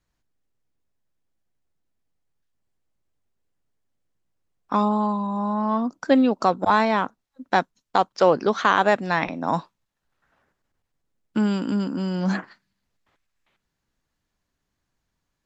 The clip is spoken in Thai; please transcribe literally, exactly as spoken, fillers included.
อ๋อขึ้นอยู่กับว่าอยากแบบตอบโจทย์ลูกค้าแบบไหนเนาะอืมอืมอืม